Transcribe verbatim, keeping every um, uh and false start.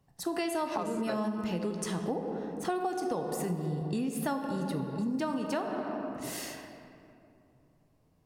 속에서 부르면 배도 차고 설거지도 없으니 일석이조. 인정이죠?